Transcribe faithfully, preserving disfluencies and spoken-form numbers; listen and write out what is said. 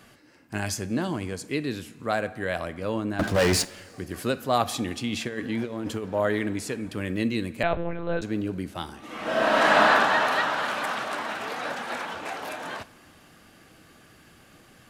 And I said, no. And he goes, it is right up your alley. Go in that place with your flip-flops and your T-shirt. You go into a bar, you're going to be sitting between an Indian, a cowboy, and a lesbian. You'll be fine.